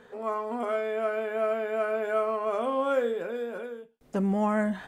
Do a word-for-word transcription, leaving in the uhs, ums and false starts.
The more